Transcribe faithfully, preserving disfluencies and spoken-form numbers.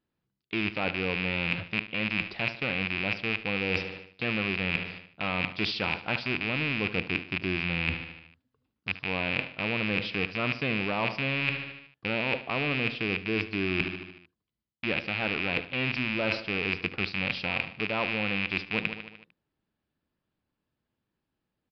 eighty-five-year-old man, I think Andy Tester, Andy Lesser, one of those, can't remember his name, um, just shot. Actually, let me look up the, the dude's name before I, I want to make sure, because I'm saying Ralph's name, but I, I want to make sure that this dude, yes, I have it right. Andy Lester is the person that shot. Without warning, just went,